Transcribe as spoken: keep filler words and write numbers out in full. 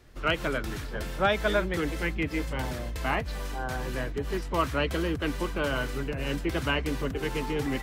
Tri-color mixer. Tri-color mixer. twenty-five kilograms uh, batch. Uh, and, uh, this is for tri-color. You can put uh, empty the bag in twenty-five kilograms